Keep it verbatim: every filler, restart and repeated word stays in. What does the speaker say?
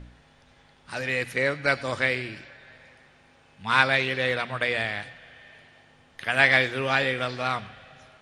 அதிலே சேர்ந்த தொகை மாலையிலே நம்முடைய கழக நிர்வாகிகளெல்லாம்